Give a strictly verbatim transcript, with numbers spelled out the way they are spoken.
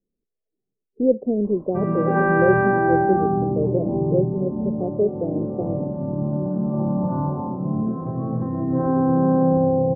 He obtained his doctorate in relationship physics in Berlin, working with Professor Franz Simon.